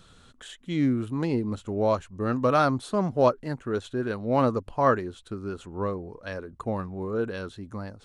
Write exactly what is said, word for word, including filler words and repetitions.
Excuse me, Mister Washburn, but I'm somewhat interested in one of the parties to this row," added Cornwood as he glanced